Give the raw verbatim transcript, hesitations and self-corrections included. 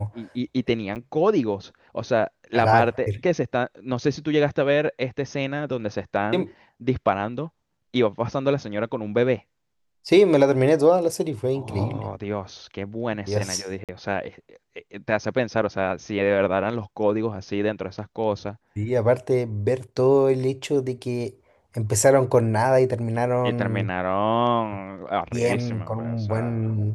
y, y- y tenían códigos. O sea, la parte Carácter. que se está, no sé si tú llegaste a ver esta escena donde se están Sí, disparando y va pasando la señora con un bebé. sí, me la terminé toda la serie, fue increíble. Oh, Dios, qué buena escena, yo Dios. dije. O sea, es- eh, eh, te hace pensar, o sea, si de verdad eran los códigos así dentro de esas cosas. Y aparte, ver todo el hecho de que empezaron con nada y Y terminaron terminaron bien, horriblísimo, con pues, o un sea. buen,